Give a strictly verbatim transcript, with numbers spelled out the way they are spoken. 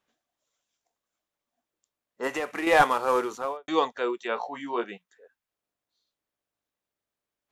Я тебе прямо говорю, с головенкой у тебя хуевенькая.